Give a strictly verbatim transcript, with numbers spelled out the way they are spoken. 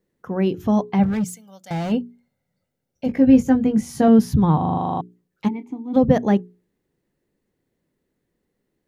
grateful every single day, it could be something so small. And it's a little bit like